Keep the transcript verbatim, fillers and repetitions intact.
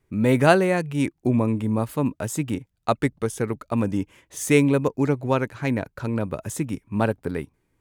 ꯃꯦꯘꯥꯂꯌꯥꯒꯤ ꯎꯃꯪꯒꯤ ꯃꯐꯝ ꯑꯁꯤꯒꯤ ꯑꯄꯤꯛꯄ ꯁꯔꯨꯛ ꯑꯃꯗꯤ ꯁꯦꯡꯂꯕ ꯎꯔꯛ ꯋꯥꯔꯛ ꯍꯥꯏꯅ ꯈꯪꯅꯕ ꯑꯁꯤꯒꯤ ꯃꯔꯛꯇ ꯂꯩ꯫